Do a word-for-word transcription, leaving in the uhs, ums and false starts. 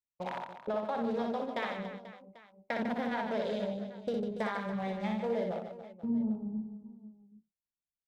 แล้วตอนนี้เราต้องการการพัฒนาตัวเองจริงจังอะไรเงี้ยก็เลยแบบอืม